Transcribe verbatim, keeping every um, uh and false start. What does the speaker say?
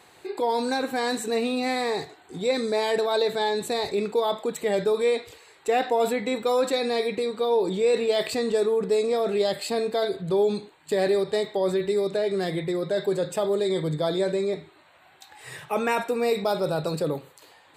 Commoner fans नहीं हैं, ये मैड वाले फैंस हैं। इनको आप कुछ कह दोगे, चाहे पॉजिटिव कहो चाहे नेगेटिव कहो, ये रिएक्शन ज़रूर देंगे। और रिएक्शन का दो चेहरे होते हैं, एक पॉजिटिव होता है एक नेगेटिव होता है। कुछ अच्छा बोलेंगे, कुछ गालियाँ देंगे। अब मैं आप तुम्हें एक बात बताता हूँ, चलो